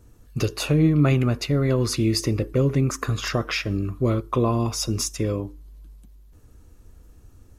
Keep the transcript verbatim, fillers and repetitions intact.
The two main materials used in the building's construction were glass and steel.